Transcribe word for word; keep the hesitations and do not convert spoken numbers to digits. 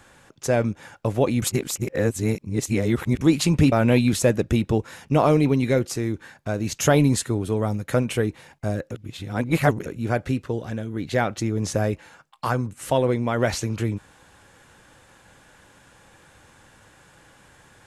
Um, of what you've yeah, you're reaching people. I know you've said that people, not only when you go to uh, these training schools all around the country, uh, you have, you've had people I know reach out to you and say, I'm following my wrestling dream.